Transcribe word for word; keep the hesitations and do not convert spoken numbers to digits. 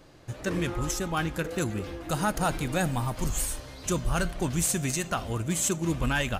बहत्तर में भविष्यवाणी करते हुए कहा था कि वह महापुरुष जो भारत को विश्व विजेता और विश्व गुरु बनाएगा